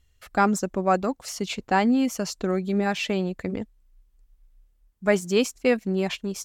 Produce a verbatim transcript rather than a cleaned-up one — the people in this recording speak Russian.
в камза-поводок в сочетании со строгими ошейниками. Воздействие внешней